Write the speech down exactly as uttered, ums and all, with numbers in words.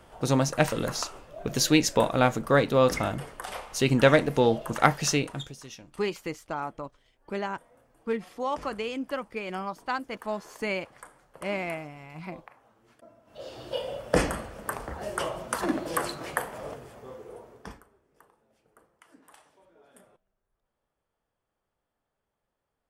was almost effortless, with the sweet spot allowing for great dwell time, so you can direct the ball with accuracy and precision. Questo è stato quella, quel fuoco dentro che nonostante fosse eh...